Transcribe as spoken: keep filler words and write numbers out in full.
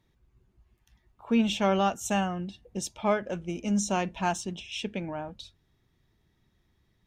Queen Charlotte Sound is part of the Inside Passage shipping route.